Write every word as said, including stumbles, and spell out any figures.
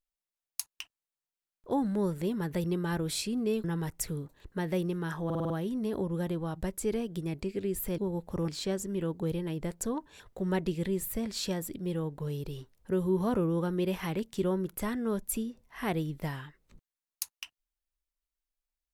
Ũmũthĩ mathaa-inĩ ma rũcinĩ na matu, mathaa-inĩ ma hwaĩ-inĩ ũrugarĩ wambatĩre nginya degrees Celsius mĩrongo ĩrĩ na ithatũ kuma degrees Celsius mĩrongo ĩrĩ. Rũhuho rũrũgamire harĩ kilomita noti harĩ ithaa.